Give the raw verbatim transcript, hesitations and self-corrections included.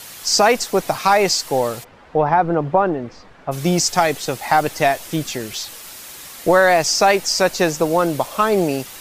Sites with the highest score will have an abundance of these types of habitat features, whereas sites such as the one behind me